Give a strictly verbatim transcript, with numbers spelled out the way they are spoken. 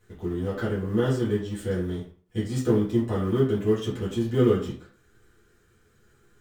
cercului, care urmează legii fermei. Există un timp anume pentru orice proces biologic.